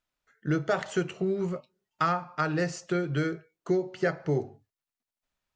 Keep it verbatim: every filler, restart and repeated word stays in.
Le parc se trouve à à l'est de Copiapó.